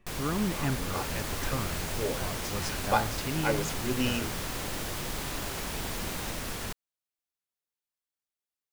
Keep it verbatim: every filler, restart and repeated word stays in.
The Roman emperor at the time was Valentinian. I was really